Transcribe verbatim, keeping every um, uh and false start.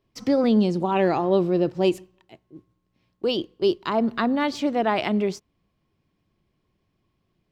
spilling his water all over the place. Wait, wait, I'm I'm not sure that I understand.